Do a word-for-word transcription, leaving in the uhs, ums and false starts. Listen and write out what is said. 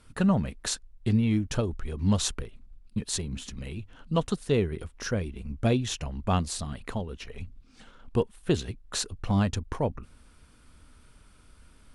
Economics in utopia must be, it seems to me, not a theory of trading based on bad psychology, but physics applied to problems.